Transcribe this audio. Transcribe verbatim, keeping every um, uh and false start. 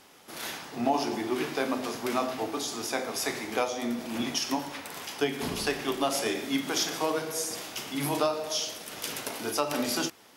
Може би дори темата с войната по път ще засяга всеки гражданин лично, тъй като всеки от нас е и пешеходец, и водач. Децата ни също